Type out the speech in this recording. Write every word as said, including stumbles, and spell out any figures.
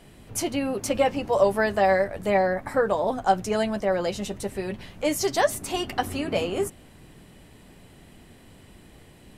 to do to get people over their their hurdle of dealing with their relationship to food is to just take a few days